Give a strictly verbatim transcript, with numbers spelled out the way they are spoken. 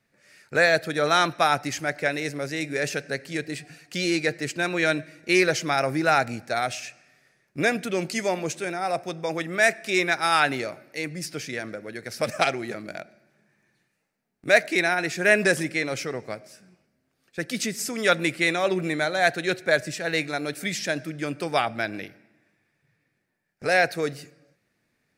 Lehet, hogy a lámpát is meg kell nézni, mert az égő esetleg kijött és kiégett, és nem olyan éles már a világítás. Nem tudom, ki van most olyan állapotban, hogy meg kéne állnia. Én biztos ilyenben vagyok, ezt hadd áruljam el. Meg kéne állni, és rendezni kéne a sorokat. És egy kicsit szunnyadni kéne, aludni, mert lehet, hogy öt perc is elég lenne, hogy frissen tudjon tovább menni. Lehet, hogy